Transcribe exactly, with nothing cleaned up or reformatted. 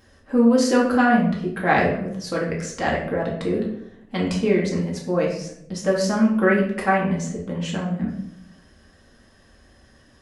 "Who was so kind?" he cried, with a sort of ecstatic gratitude, and tears in his voice, as though some great kindness had been shown him.